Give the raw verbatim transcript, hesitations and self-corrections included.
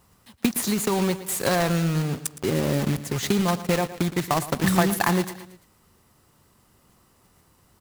ein bisschen so mit, ähm, äh, mit so Schematherapie befasst, aber ich kann jetzt auch nicht